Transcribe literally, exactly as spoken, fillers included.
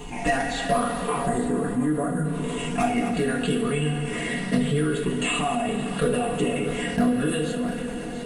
that spot right here, where your partner, uh, yeah, Dinner Cape Marina, and here's the tide for that day. Now this